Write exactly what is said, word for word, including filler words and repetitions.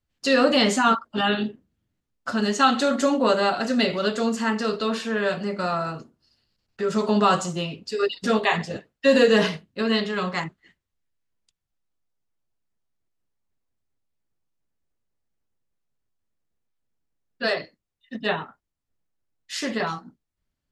就有点像可能可能像就中国的呃就美国的中餐就都是那个，比如说宫保鸡丁，就有点这种感觉。对对对，有点这种感觉。对，是这样，是这样。